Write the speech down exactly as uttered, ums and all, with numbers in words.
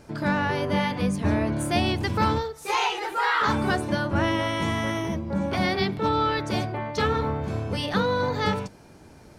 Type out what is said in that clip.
Cry that is heard, save the frogs, save the frogs across the land. An important job we all have to